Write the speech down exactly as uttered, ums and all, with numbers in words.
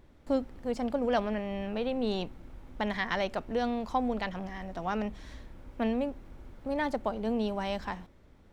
คือคือฉันก็รู้แหละว่ามันไม่ได้มีปัญหาอะไรกับเรื่องข้อมูลการทำงานแต่ว่ามันมันไม่ไม่น่าจะปล่อยเรื่องนี้ไว้ค่ะ